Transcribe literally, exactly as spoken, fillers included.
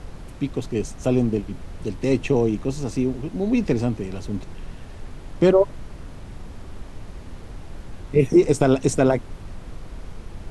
picos que salen del, del techo y cosas así. Muy, muy interesante el asunto. Pero eh, sí, está, la- está la